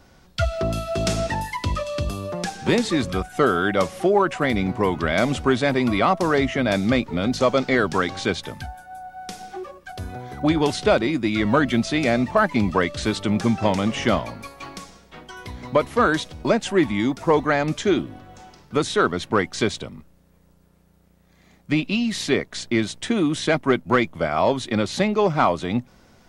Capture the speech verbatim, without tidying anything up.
This is the third of four training programs presenting the operation and maintenance of an air brake system. We will study the emergency and parking brake system components shown. But first, let's review Program two, the service brake system. The E six is two separate brake valves in a single housing